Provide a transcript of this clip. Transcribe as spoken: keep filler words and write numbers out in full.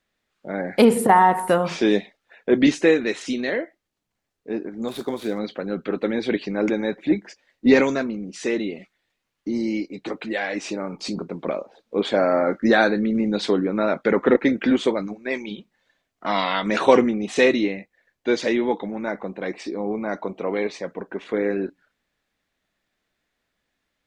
Ah, Exacto. sí. Eh, ¿Viste The Sinner? Eh, no sé cómo se llama en español, pero también es original de Netflix y era una miniserie. Y, y creo que ya hicieron cinco temporadas. O sea, ya de mini no se volvió nada. Pero creo que incluso ganó un Emmy a mejor miniserie. Entonces ahí hubo como una contradicción, una controversia, porque fue el,